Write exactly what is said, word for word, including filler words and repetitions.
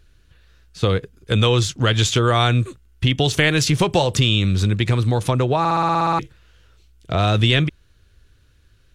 So, and those register on people's fantasy football teams, and it becomes more fun to watch. Uh, the N B A